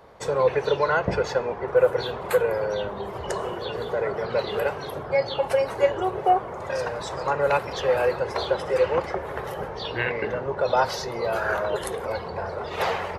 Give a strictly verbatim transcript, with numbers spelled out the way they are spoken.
Sono Pietro Bonaccio, siamo qui per, rappresent per presentare Gamba Libera. Gli altri componenti del gruppo? Eh, sono Manuel Apice alle tastiere e voci mm. e Gianluca Bassi alla chitarra.